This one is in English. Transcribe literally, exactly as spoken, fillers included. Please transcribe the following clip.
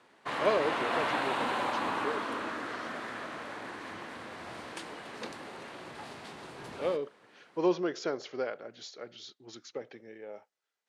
Oh, okay. I thought you were going to actually care for it. Oh, well, those make sense for that. I just, I just was expecting a, uh,